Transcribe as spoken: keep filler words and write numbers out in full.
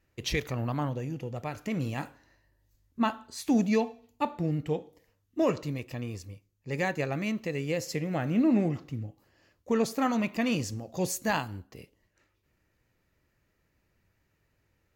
e cercano una mano d'aiuto da parte mia, ma studio appunto molti meccanismi legati alla mente degli esseri umani, non ultimo quello strano meccanismo costante